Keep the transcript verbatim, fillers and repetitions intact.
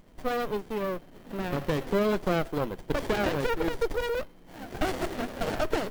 Toilet is your max. Okay, toilets are off limits. But showers is... Okay,